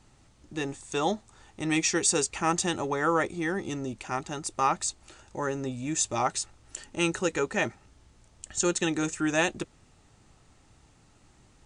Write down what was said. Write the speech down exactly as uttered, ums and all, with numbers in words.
then fill, and make sure it says content aware right here in the contents box or in the use box, and click OK. So it's going to go through that.